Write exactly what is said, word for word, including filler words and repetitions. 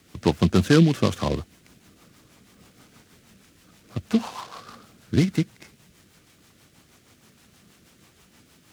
tot men ten veel moet vasthouden. Maar toch weet ik